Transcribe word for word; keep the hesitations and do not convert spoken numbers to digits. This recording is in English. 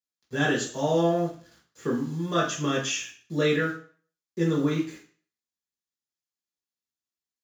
That is all for much, much later in the week.